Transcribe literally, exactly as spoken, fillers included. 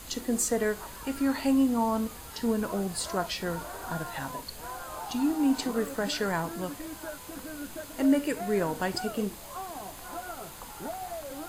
to consider if you're hanging on to an old structure out of habit. Do you need to refresh your outlook and make it real by taking